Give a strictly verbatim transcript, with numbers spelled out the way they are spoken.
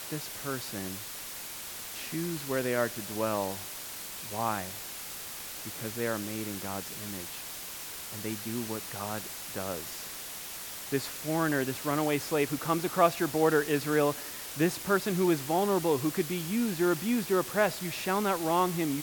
this person choose where they are to dwell. Why? Because they are made in God's image, and they do what God does. This foreigner, this runaway slave who comes across your border, Israel, this person who is vulnerable, who could be used or abused or oppressed, you shall not wrong him. You